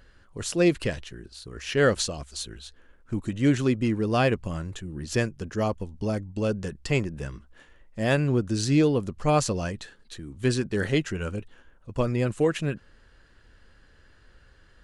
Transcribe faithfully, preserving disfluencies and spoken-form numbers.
or slave catchers, or sheriff's officers, who could usually be relied upon to resent the drop of black blood that tainted them, and, with the zeal of the proselyte, to visit their hatred of it upon the unfortunate